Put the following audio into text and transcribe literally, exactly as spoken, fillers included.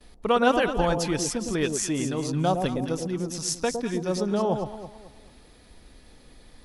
But on other points, he is simply at sea, knows nothing, and doesn't even suspect that he doesn't know.